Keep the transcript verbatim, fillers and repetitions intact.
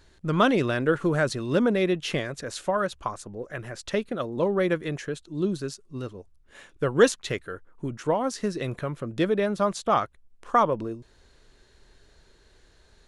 The moneylender who has eliminated chance as far as possible and has taken a low rate of interest loses little. The risk-taker who draws his income from dividends on stock probably